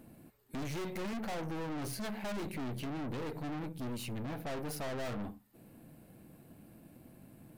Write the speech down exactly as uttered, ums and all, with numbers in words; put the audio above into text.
Ücretlerin kaldırılması her iki ülkenin de ekonomik gelişimine fayda sağlar mı?